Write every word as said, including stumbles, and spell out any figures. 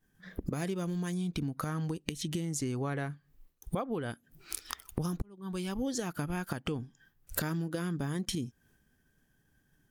baali bamumanyi nti mukambwe ekigenze ewala. Wabula Wampologoma bwe yabuuza akaba akato kaamugamba nti